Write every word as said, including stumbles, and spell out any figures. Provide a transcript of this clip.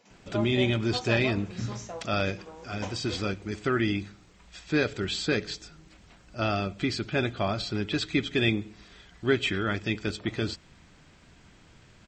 The meeting of this day, and uh, uh, this is like the thirty-fifth or sixth uh, Feast of Pentecost, and it just keeps getting richer. I think that's because